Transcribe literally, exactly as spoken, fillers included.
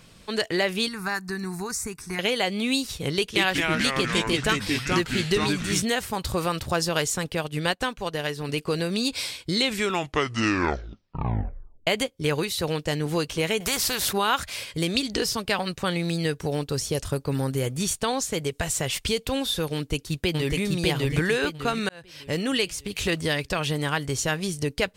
La ville va de nouveau s'éclairer la nuit. L'éclairage public était éteint depuis deux mille dix-neuf entre vingt-trois heures et cinq heures du matin pour des raisons d'économie. Les vieux lampadaires. Les rues seront à nouveau éclairées dès ce soir. Les mille deux cent quarante points lumineux pourront aussi être commandés à distance et des passages piétons seront équipés de lumière bleue, comme nous l'explique le directeur général des services de Cap